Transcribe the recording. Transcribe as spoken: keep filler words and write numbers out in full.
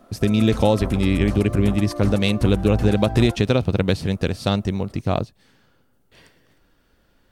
queste mille cose, quindi ridurre i problemi di riscaldamento, la durata delle batterie eccetera, potrebbe essere interessante in molti casi.